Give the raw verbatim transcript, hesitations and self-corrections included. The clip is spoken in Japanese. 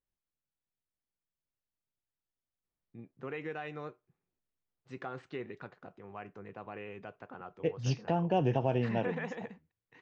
んどれぐらいの時間スケールで書くかっていうのも割とネタバレだったかなとえ、申し訳ないと。時間がネタバレになるんですか？